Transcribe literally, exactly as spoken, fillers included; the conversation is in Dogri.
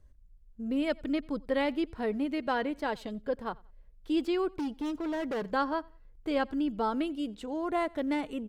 में अपने पुत्तरै गी फड़ने दे बारे च आशंकत हा की जे ओह् टीकें कोला डरदा हा ते अपनी बाह्में गी जोरै कन्नै हिद्दा दा हा।